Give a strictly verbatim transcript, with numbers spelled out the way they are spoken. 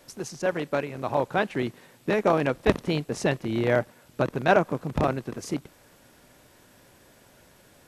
this is everybody in the whole country, they're going up fifteen percent a year, but the medical component of the C P